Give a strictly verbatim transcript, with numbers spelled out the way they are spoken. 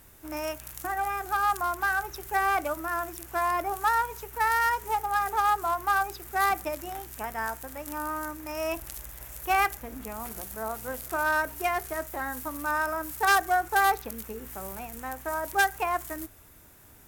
May Hanawan home, oh mama, you cried, oh mama, you cried, oh mama, you cried. Hanawan home, oh mama, you cried. Teddy cut out of the army. Captain John, the brother squad, just a turn from Island side, were Russian people in the side were Captain.